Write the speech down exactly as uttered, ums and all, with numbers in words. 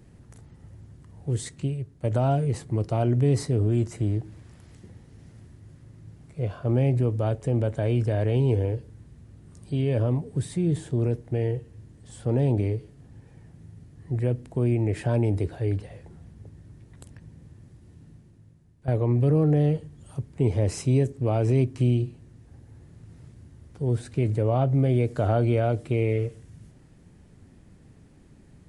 उसकी इब्तिदा इस मुतालबे से हुई थी कि हमें जो बातें बताई जा रही हैं ये हम उसी सूरत में सुनेंगे जब कोई निशानी दिखाई जाए। पैगंबरों ने अपनी हैसियत वाज़े की तो उसके जवाब में ये कहा गया कि